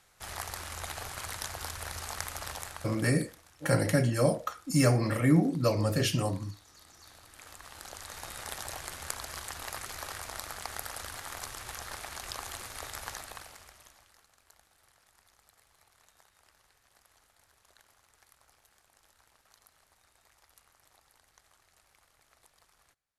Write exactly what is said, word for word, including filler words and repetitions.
També que en aquest lloc hi ha un riu del mateix nom.